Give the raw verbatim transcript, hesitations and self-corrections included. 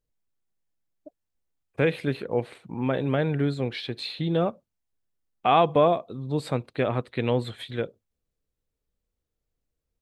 Tatsächlich auf mein, in meinen Lösungen steht China, aber Russland ge- hat genauso viele.